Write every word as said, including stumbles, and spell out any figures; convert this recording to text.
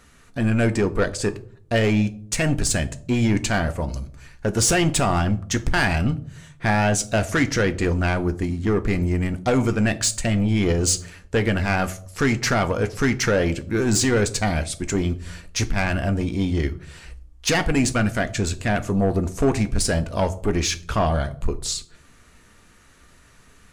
in a no-deal Brexit, a ten percent E U tariff on them. At the same time, Japan has a free trade deal now with the European Union. Over the next ten years, they're going to have free travel, free trade, zero tariffs between Japan and the E U. Japanese manufacturers account for more than forty percent of British car outputs.